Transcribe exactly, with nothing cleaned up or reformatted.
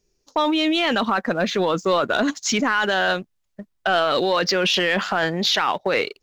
方便面的话可能是我做的，其他的呃我就是很少会